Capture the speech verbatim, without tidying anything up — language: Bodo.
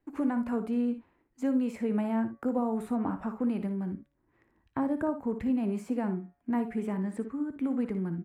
दुखुनांथावदि जोंनि सैमाया गोबाव सम आफाखौ नेदोंमोन आरो गावखौ थैनायनि सिगां नायफैजानो जोबोद लुबैदोंमोन।